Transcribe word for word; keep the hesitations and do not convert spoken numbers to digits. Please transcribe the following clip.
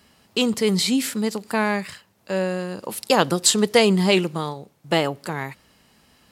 intensief met elkaar... Uh, of ja, dat ze meteen helemaal bij elkaar